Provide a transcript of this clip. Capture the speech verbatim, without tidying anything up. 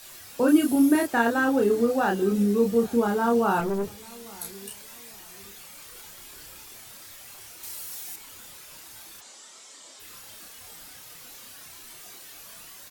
Onígun mẹ́ta aláwọ̀ ewé wà lórí róbótó aláwọ̀ aró.